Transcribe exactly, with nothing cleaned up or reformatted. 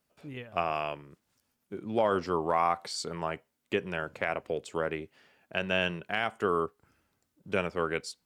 yeah. um, larger rocks and like getting their catapults ready. And then after Denethor gets